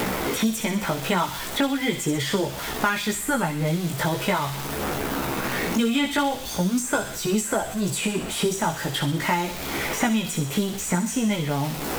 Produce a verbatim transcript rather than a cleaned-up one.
提前投票周日结束，八十四万人已投票。纽约州红色、橘色疫区学校可重开。下面请听详细内容。